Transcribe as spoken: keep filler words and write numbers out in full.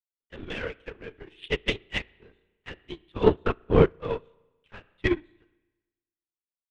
American River shipping access at the toll support of Catoosa.